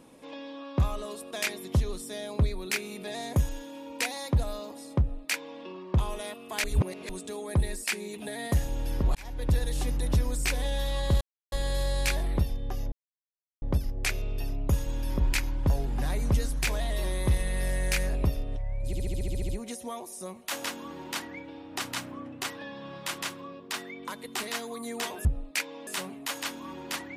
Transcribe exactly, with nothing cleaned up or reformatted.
All those things that you were saying we were leaving, there goes. All that fight we went, it was doing this evening. What happened to the shit that you were saying? Oh, now you just playing. You, you, you, you, you just want some. I can tell when you want some.